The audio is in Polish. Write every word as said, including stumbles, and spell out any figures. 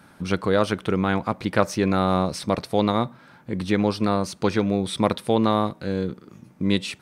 Dobrze kojarzę, które mają aplikację na smartfona, gdzie można z poziomu smartfona mieć